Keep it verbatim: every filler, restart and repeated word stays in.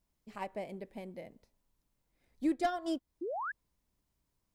hyper independent. You don't need